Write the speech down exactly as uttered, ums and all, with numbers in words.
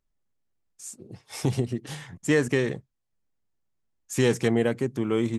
Sí, es que, sí, es que mira que tú lo dijiste.